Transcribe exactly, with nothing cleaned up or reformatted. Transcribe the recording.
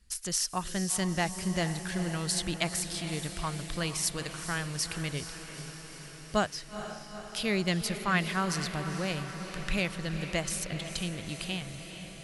Justice often sent back condemned criminals to be executed upon the place where the crime was committed. But carry them to fine houses by the way, prepare for them the best entertainment you can.